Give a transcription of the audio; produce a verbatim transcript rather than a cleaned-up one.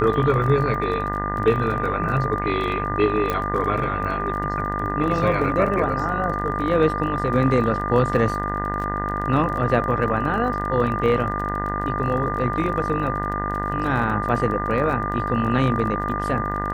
Pero tú te refieres a que vende las rebanadas o que debe aprobar rebanadas de pizza. No, no, no, vender rebanadas, porque ya ves cómo se venden los postres, ¿no? O sea, por rebanadas o entero. Y como el tuyo va a ser una, una fase de prueba, y como nadie vende pizza,